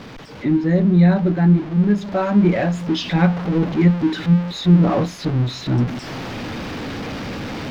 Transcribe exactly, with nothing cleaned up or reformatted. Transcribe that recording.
Im selben Jahr begann die Bundesbahn, die ersten stark korrodierten Triebzüge auszumustern.